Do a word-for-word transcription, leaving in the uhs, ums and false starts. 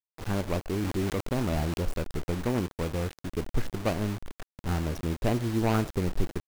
kind of like a digital camera. I guess that's what they're going for there. So you can push the button um, as many times as you want. It's going to take the